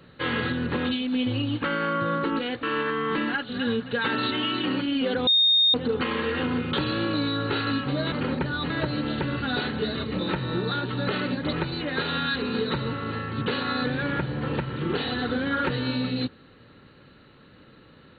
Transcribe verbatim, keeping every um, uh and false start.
君に懐かしい喜び